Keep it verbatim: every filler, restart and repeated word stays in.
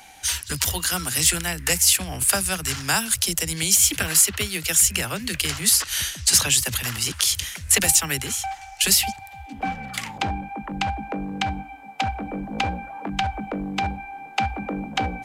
Le programme régional d'action en faveur des mares qui est animé ici par le C P I E Quercy-Garonne de Caylus. Ce sera juste après la musique. Sébastien Bédé, je suis.